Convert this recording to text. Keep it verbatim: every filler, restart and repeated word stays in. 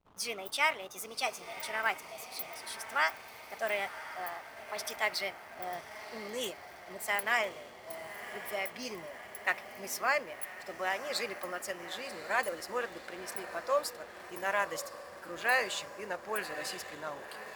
Джина и Чарли, эти замечательные, очаровательные совершенно существа, которые э, почти так же э, умны, эмоциональны, э, любвеобильны, как мы с вами, чтобы они жили полноценной жизнью, радовались, может быть, принесли потомство и на радость окружающим, и на пользу российской науке.